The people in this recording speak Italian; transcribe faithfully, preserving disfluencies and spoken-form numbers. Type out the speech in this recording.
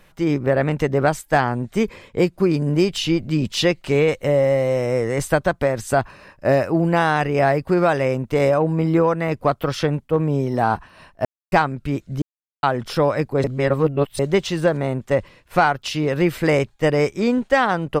veramente devastanti, e quindi ci dice che eh, è stata persa eh, un'area equivalente a un milione e quattrocentomila eh, campi di calcio, e questo deve decisamente farci riflettere. Intanto